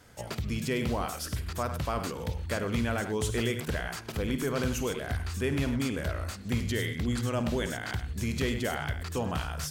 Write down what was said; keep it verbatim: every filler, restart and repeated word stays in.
D J Wask, Fat Pablo, Carolina Lagos Electra, Felipe Valenzuela, Demian Miller, D J Luis Norambuena, D J Jack, Thomas,